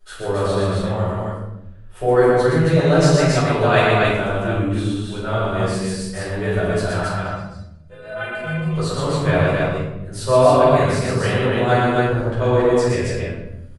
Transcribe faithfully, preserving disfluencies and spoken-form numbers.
for us in form. For it was written, unless things come alive without use, without mist, and without sound. The snow valley, and saw against the random line of toys his skin.